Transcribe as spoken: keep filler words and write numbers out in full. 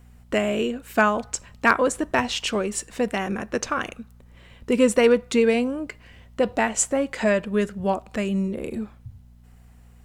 they felt that was the best choice for them at the time, because they were doing the best they could with what they knew.